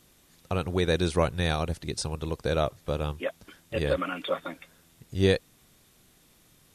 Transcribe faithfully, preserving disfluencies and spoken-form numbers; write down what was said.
I don't know where that is right now. I'd have to get someone to look that up. But um, yeah, it's yeah. imminent, I think. Yeah.